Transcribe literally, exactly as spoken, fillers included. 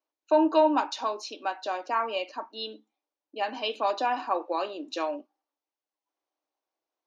風高物燥，切勿在郊野吸煙，引起火災後果嚴重。